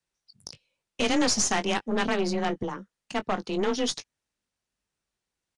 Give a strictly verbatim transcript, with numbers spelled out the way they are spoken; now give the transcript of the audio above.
Era necessària una revisió del pla, que aporti nous instruments